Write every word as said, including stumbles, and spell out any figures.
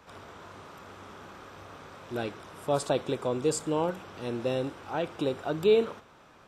Like first I click on this node and then I click again